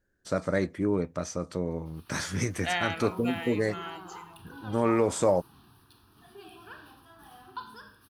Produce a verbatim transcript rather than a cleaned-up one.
Saprei più, è passato talmente Eh tanto vabbè, tempo che immagino. non lo so.